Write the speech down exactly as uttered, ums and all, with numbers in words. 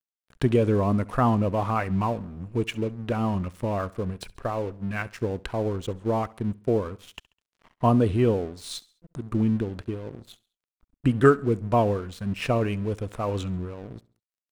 together on the crown of a high mountain, which looked down afar from its proud natural towers of rock and forest, on the hills, the dwindled hills, begirt with bowers and shouting with a thousand rills.